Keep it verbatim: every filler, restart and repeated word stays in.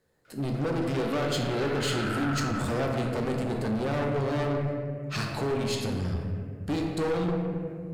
נדמה בדיעבד שברגע שהבין שהוא חייב להתעמת עם נתניהו, הכל השתנה. פתאום